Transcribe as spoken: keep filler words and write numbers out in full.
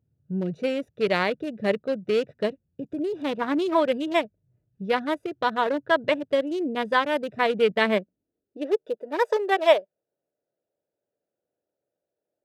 मुझे इस किराए के घर को देखकर इतनी हैरानी हो रही है। यहाँ से पहाड़ों का बेहतरीन नज़ारा दिखाई देता है। यह कितना सुंदर है!